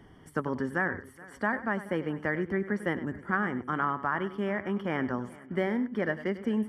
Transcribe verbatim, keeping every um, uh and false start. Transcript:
Irresistible desserts. Start by saving thirty-three percent with Prime on all body care and candles. Then get a fifteen